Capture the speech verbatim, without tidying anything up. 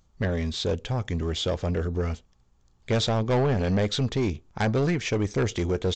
Marian said, talking to herself under her breath. "Guess I'll go in and make some tea. I believe she'll be thirsty with us.